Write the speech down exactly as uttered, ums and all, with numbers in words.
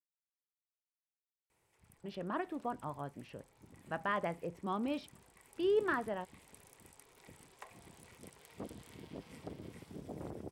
مر طوفان آغاز می شد و بعد از اتمامش بی معذرت